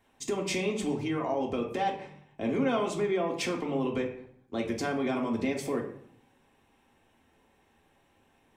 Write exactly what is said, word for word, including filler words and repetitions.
don't change, we'll hear all about that. And who knows, maybe I'll chirp him a little bit, like the time we got him on the dance floor